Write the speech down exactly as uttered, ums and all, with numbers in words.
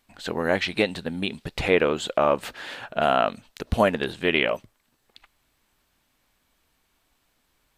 So we're actually getting to the meat and potatoes of um, the point of this video.